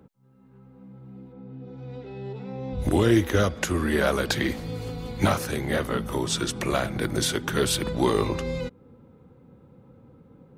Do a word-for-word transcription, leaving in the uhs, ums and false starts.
Wake up to reality. Nothing ever goes as planned in this accursed world.